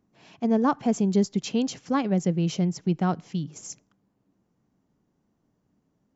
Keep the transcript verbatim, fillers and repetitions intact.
and allowed passengers to change flight reservations without fees.